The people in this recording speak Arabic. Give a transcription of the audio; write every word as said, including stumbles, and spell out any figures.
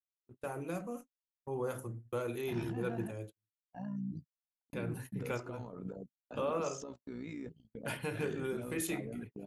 بتاع اللعبة، هو ياخد بقى الإيه الإيميلات بتاعتهم. كان ده كان scammer ده، ده آه. نصّاب كبير. لأ بس الphishing عجبتني.